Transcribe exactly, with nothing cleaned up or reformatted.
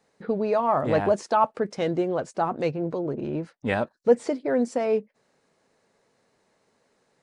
who we are. Yeah. Like, let's stop pretending. Let's stop making believe. Yep. Let's sit here and say,